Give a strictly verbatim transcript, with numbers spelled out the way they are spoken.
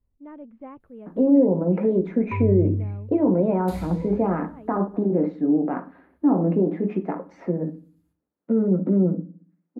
因为我们可以出去，因为我们也要尝试下道地的食物吧。那我们可以出去找吃，嗯嗯，